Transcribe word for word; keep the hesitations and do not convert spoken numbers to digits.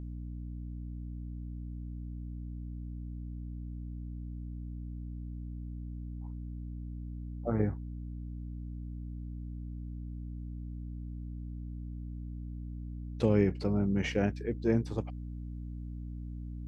أيوه. طيب تمام ماشي، يعني ابدأ أنت طب.